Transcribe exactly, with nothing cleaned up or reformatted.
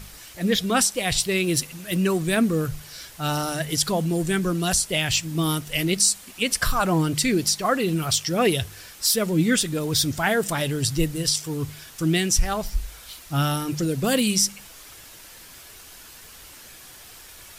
And this mustache thing is in November. Uh, it's called Movember Mustache Month, and it's it's caught on too. It started in Australia several years ago with some firefighters did this for, for men's health, um, for their buddies.